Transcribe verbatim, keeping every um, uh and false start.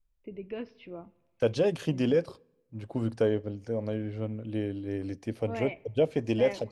C'était des gosses, tu vois. T'as déjà écrit des lettres? Du coup, vu que t'avais, on a eu jeune- les, les, les téléphones jeunes, Ouais. t'as déjà fait des lettres à Ben,